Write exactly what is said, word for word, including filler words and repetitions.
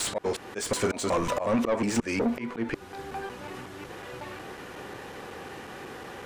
This was for the world, and love is the people.